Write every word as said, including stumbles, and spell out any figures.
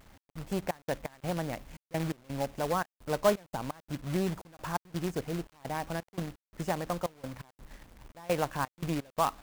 วิธีการจัดการให้มันเนี่ยยังอยู่ในงบแล้วว่าแล้วก็ยังสามารถหยิบยื่นคุณภาพที่ดีที่สุดให้ลูกค้าได้เพราะนั้นคุณพิชาไม่ต้องกังวลครับได้ราคาที่ดีแล้วก็